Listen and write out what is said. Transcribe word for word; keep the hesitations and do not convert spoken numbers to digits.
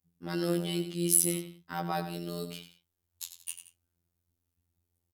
mana onye nke ise agbaghị n'oge.